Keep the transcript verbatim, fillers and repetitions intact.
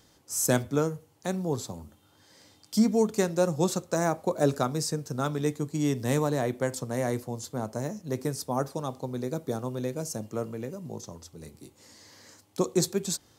Sampler and more sound. Keyboard के अंदर हो सकता है आपको एल्कामी सिंथ ना मिले क्योंकि ये नए वाले आईपैड्स और नए आईफोन्स में आता है, लेकिन स्मार्टफोन आपको मिलेगा, पियानो मिलेगा, सैम्पलर मिलेगा, मोर साउंड्स मिलेंगी। तो इस पे जो